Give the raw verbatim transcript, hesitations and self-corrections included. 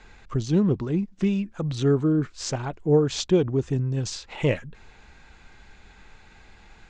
Presumably, the observer sat or stood within this head.